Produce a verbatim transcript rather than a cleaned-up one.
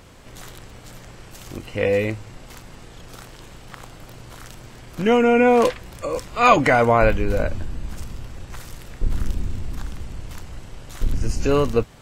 Okay. No, no, no! Oh, oh God, why did I do that? Is this still the